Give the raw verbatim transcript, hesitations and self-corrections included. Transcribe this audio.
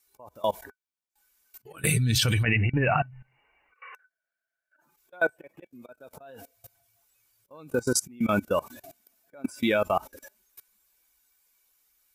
Warte auf. Boah, der Himmel, schau dich mal den Himmel an. Da ist der Klippenwasserfall. Und es ist niemand dort. Ganz wie erwartet.